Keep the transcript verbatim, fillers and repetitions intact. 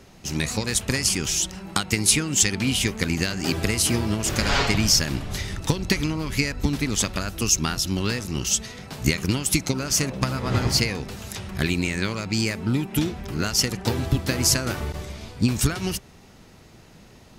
Los mejores precios, atención, servicio, calidad y precio nos caracterizan. Con tecnología de punta y los aparatos más modernos. Diagnóstico láser para balanceo. Alineadora vía Bluetooth, láser computarizada. Inflamos